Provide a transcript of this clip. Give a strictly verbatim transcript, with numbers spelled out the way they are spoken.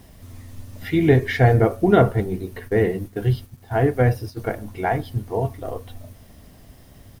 Viele scheinbar unabhängige Quellen berichten teilweise sogar im gleichen Wortlaut.